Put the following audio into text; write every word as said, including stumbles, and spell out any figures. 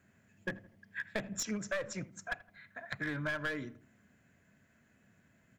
精彩精彩 ，remember it。